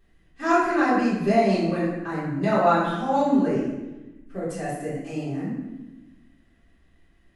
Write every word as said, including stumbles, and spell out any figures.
How can I be vain when I know I'm homely? Protested Anne.